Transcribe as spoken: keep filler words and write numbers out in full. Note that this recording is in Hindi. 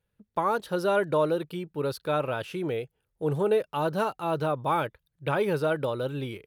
पाँच हजार डॉलर की पुरस्कार राशि में उन्होंने आधा आधा बाँट ढाई हजार डॉलर लिए।